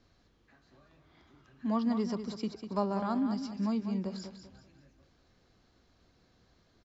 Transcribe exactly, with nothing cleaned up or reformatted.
можно ли запустить valorant на седьмой windows